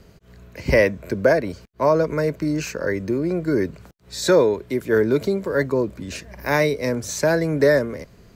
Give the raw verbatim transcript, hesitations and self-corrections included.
Head to body. All of my fish are doing good. So, if you're looking for a goldfish, I am selling them